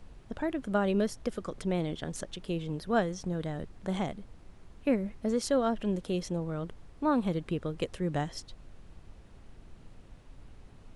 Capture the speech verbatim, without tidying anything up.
The part of the body most difficult to manage on such occasions was, no doubt, the head. Here, as is so often the case in the world, long-headed people get through best.